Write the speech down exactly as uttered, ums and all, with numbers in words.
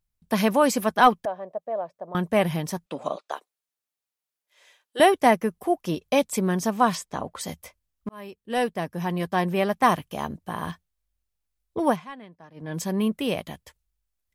että he voisivat auttaa häntä pelastamaan perheensä tuholta. Löytääkö Kuki etsimänsä vastaukset, vai löytääkö hän jotain vielä tärkeämpää? Lue hänen tarinansa, niin tiedät.